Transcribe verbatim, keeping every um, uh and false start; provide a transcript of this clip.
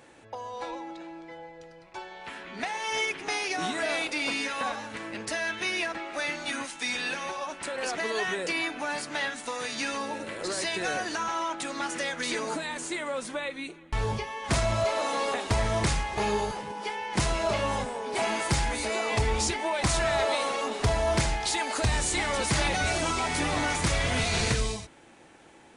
Make me your yeah. radio and turn me up when you feel low. Turn it this up melody a was meant for you. Yeah, right so sing there. Along to my stereo. Two class heroes, baby. Yeah. Oh, oh, oh.